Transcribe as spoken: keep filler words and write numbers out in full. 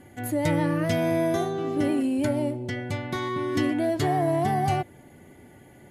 تعال